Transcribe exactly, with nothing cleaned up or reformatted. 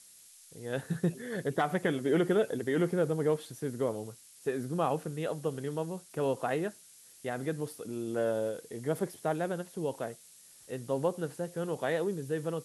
هي- انت على فكره اللي بيقولوا كده اللي بيقولوا كده ده ما جاوبش سي اس جو عموما. سي اس جو معروف ان هي افضل مليون مره كواقعيه. يعني بجد بص ال- الجرافيكس بتاع اللعبه نفسه واقعي. الضربات نفسها كمان واقعيه قوي، مش زي فالورانت